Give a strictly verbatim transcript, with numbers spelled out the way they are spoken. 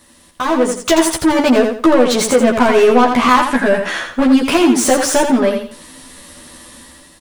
I was just planning a gorgeous dinner party I want to have for her when you came so suddenly.